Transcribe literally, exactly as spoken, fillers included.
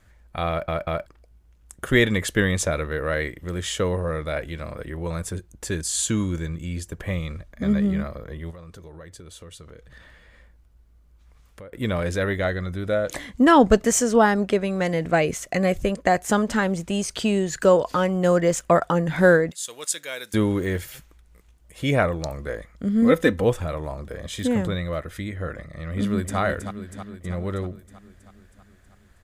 uh, uh, uh, create an experience out of it, right? Really show her that, you know, that you're willing to, to soothe and ease the pain, and mm-hmm. that, you know, that you're willing to go right to the source of it. But, you know, is every guy going to do that? No, but this is why I'm giving men advice. And I think that sometimes these cues go unnoticed or unheard. So what's a guy to do if he had a long day? Mm-hmm. What if they both had a long day and she's yeah. complaining about her feet hurting? And, you know, he's mm-hmm. really tired. Really tired. You know, what do...